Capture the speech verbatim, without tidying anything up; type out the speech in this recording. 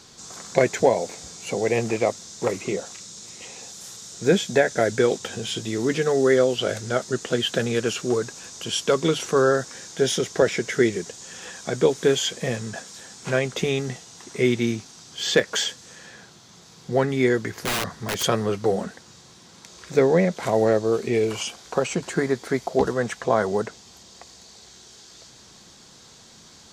by twelve, so it ended up right here. This deck I built, this is the original rails. I have not replaced any of this wood. Just Douglas fir. This is pressure treated. I built this in nineteen eighty-six, one year before my son was born. The ramp, however, is pressure treated three quarter inch plywood,